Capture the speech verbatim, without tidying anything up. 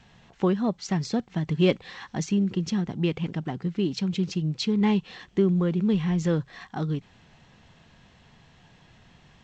phối hợp sản xuất và thực hiện. À, xin kính chào tạm biệt, hẹn gặp lại quý vị trong chương trình trưa nay từ mười đến mười hai giờ. À, gửi